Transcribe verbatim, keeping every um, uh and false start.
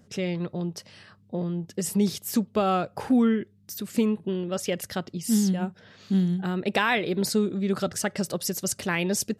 und, und es nicht super cool zu finden, was jetzt gerade ist. Mhm. Ja. Mhm. Ähm, egal, eben so wie du gerade gesagt hast, ob es jetzt was Kleines be-